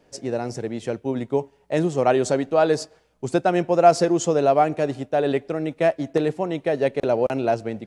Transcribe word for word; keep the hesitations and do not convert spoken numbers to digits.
y darán servicio al público en sus horarios habituales. Usted también podrá hacer uso de la banca digital electrónica y telefónica, ya que elaboran las veinticuatro